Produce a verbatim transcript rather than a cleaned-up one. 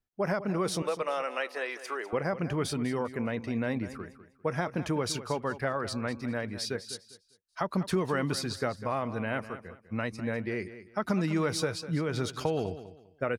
What happened to us in Lebanon in nineteen eighty-three? What happened to us in New York in nineteen ninety-three? What happened to us at Khobar Towers in nineteen ninety-six? How come two of our embassies got bombed in Africa in nineteen ninety-eight? How come the U S S U S S Cole got a